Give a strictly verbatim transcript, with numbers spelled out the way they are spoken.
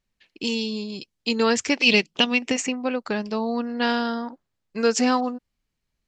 y, y no es que directamente esté involucrando una, no sea un